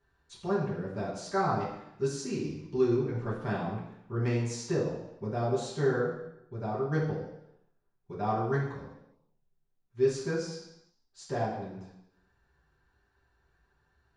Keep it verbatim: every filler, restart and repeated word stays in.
splendor of that sky, the sea, blue and profound, remains still, without a stir, without a ripple, without a wrinkle. Viscous, stagnant,